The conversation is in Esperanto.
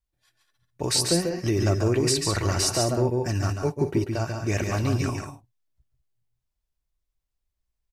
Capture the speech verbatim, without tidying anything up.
Poste li laboris por la stabo en la okupita Germanio.